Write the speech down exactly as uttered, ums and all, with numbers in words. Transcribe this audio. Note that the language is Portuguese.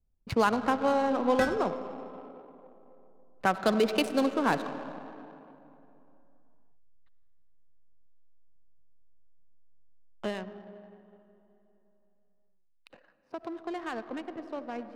Tipo, lá não tava rolando, não. Tava ficando meio esquecida no churrasco. É. Só toma escolha errada. Como é que a pessoa vai